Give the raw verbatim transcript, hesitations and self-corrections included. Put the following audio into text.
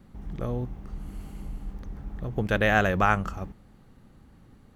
แล้วแล้วผมจะได้อะไรบ้างครับ